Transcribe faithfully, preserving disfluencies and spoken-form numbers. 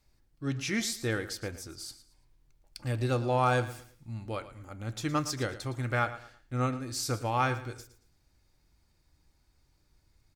reduce their expenses. I did a live, what, I don't know, two months ago, talking about not only survive, but